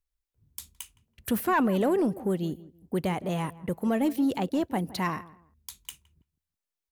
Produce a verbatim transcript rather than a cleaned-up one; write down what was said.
Tufa mai launin kore guda ɗaya da kuma rabi a gefenta.